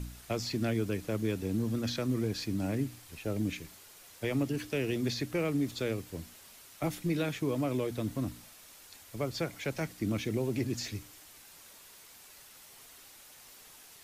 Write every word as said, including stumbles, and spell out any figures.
אז סיני עוד הייתה בידינו, ונסענו לסיני, לשארם א-שייח. היה מדריך תיירים וסיפר על מבצע ירקון. אף מילה שהוא אמר לא הייתה נכונה. אבל שתקתי, מה שלא רגיל אצלי.